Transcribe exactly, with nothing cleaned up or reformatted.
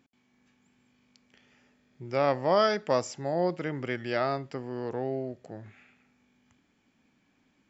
давай посмотрим бриллиантовую руку